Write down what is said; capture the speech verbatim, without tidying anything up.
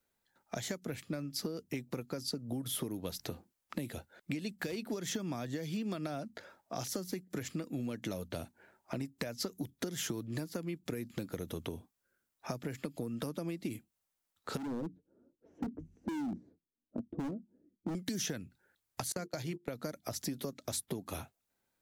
अशा प्रश्नांचं एक प्रकारचं गूढ स्वरूप असतं, नाही का? गेली कैक वर्ष माझ्याही मनात असाच एक प्रश्न उमटला होता आणि त्याचं उत्तर शोधण्याचा मी प्रयत्न करत होतो. हा प्रश्न कोणता होता माहिती? खरंच अथवा इंट्युशन असा काही प्रकार अस्तित्वात असतो का?